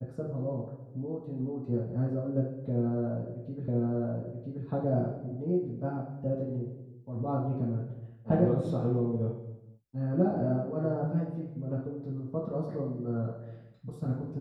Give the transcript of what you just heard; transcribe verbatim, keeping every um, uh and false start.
اكسبها اه موت الموت. يعني عايز اقول لك آه، بتجيب بتجيب الحاجه بجنيه بتباعها ب تلاتة جنيه و4 جنيه كمان. طب حاجه مناسبة حلو أوي ده. آه لا آه وانا فاهم فيك، ما انا كنت من فتره اصلا. آه بص انا كنت